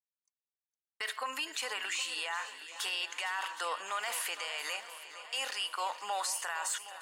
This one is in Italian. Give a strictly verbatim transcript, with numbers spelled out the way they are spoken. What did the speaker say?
Per convincere Lucia che Edgardo non è fedele, Enrico mostra